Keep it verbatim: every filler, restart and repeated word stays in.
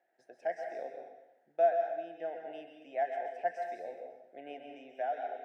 is the text field, but we don't need the actual text field. We need the value